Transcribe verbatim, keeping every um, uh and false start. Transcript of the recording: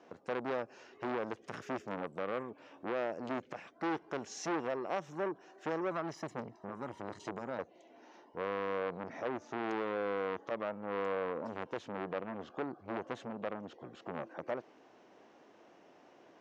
التربية هي للتخفيف من الضرر ولتحقيق الصيغة الأفضل في الوضع الاستثنائي من ظرف الاختبارات، من حيث طبعا أنها تشمل البرنامج كل، هي تشمل البرنامج كل. شكون واضحة؟